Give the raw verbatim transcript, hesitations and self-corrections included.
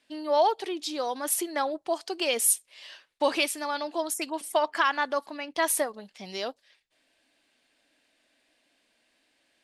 em outro idioma senão o português. Porque senão eu não consigo focar na documentação, entendeu?